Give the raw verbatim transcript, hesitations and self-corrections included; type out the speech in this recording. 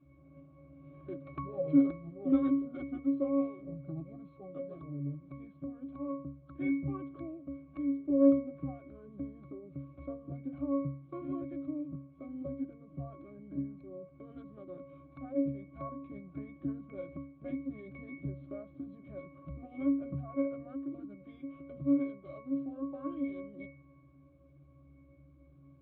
Put it in the oven for Barney and me.